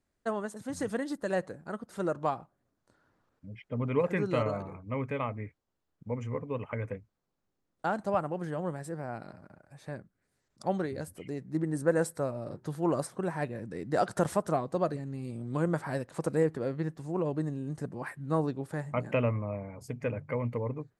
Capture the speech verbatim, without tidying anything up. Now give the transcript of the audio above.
هو بس في في رينج الثلاثه، انا كنت في الاربعه. ماشي. طب في ودلوقتي حدود انت الاربعه كده. ناوي تلعب ايه؟ بابجي برضه ولا حاجه تاني؟ اه طبعا انا بابجي عمري ما هسيبها هشام. عمري يا اسطى، ماشي. دي, دي بالنسبه لي يا اسطى طفوله اصلا، كل حاجه دي, دي اكتر فتره يعتبر يعني مهمه في حياتك، الفتره اللي هي بتبقى بين الطفوله وبين اللي انت تبقى واحد ناضج وفاهم حتى يعني. لما سبت الاكونت برضه؟